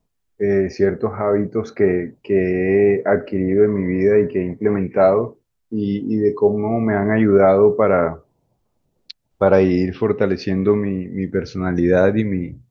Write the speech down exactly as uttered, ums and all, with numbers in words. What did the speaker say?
eh, ciertos hábitos que, que he adquirido en mi vida y que he implementado y, y de cómo me han ayudado para, para ir fortaleciendo mi, mi personalidad y mi,